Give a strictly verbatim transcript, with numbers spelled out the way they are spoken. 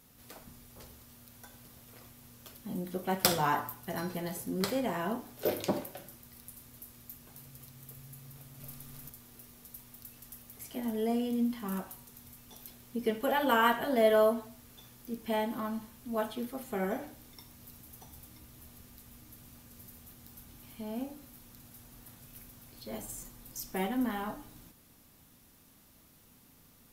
It look like a lot, but I'm gonna smooth it out. Just gonna lay it on top. You can put a lot, a little, depend on what you prefer. Okay, just spread them out.